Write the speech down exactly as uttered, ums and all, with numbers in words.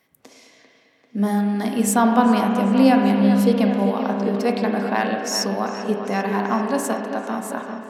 Men i samband med att jag blev mer nyfiken på att utveckla mig själv så hittade jag det här andra sättet att dansa.